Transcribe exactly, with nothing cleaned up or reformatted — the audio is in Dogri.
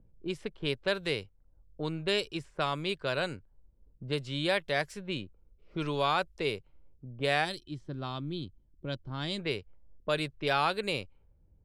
इस खेतर दे उं'दे इस्लामीकरण, जजिया टैक्स दी शुरुआत ते गैर-इस्लामी प्रथाएं दे परित्याग ने